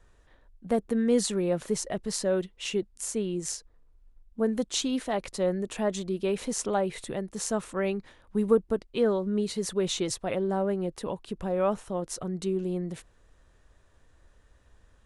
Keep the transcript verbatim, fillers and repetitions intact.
that the misery of this episode should cease. When the chief actor in the tragedy gave his life to end the suffering, we would but ill meet his wishes by allowing it to occupy our thoughts unduly in the